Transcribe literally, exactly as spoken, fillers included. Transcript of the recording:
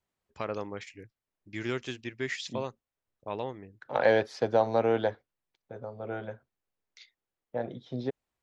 paradan başlıyor. bin dört yüz bin beş yüz falan. Alamam yani. Ha, evet, sedanlar öyle. Sedanlar öyle. Yani ikinci